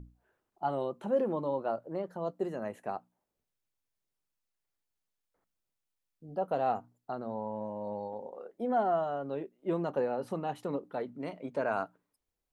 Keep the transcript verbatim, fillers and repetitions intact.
あの、食べるものがね、変わってるじゃないすか。だから、あの、今の世ん中ではそんな人のがいね、いたら